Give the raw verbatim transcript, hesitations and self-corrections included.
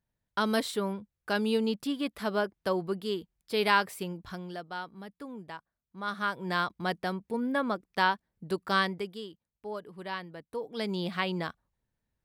ꯑꯃꯁꯨꯡ ꯀꯝꯃ꯭ꯌꯨꯅꯤꯇꯤꯒꯤ ꯊꯕꯛ ꯇꯧꯕꯒꯤ ꯆꯩꯔꯥꯛꯁꯤꯡ ꯐꯪꯂꯕ ꯃꯇꯨꯡꯗ ꯃꯍꯥꯛꯅ ꯃꯇꯝ ꯄꯨꯝꯅꯃꯛꯇ ꯗꯨꯀꯥꯟꯗꯒꯤ ꯄꯣꯠ ꯍꯨꯔꯥꯟꯕ ꯇꯣꯛꯂꯅꯤ ꯍꯥꯏꯅ